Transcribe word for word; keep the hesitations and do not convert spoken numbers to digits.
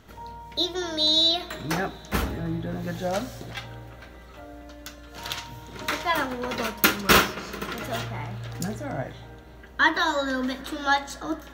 Even me. Yep. Are you doing a good job? I got a little too much. It's okay. That's all right. I got a little bit too much.